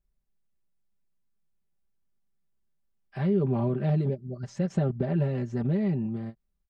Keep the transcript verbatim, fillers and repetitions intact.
ايوه، ما هو الاهلي بقى مؤسسه بقالها زمان.